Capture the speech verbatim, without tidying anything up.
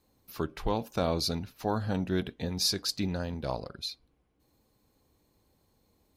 for twelve thousand four hundred sixty-nine dollars.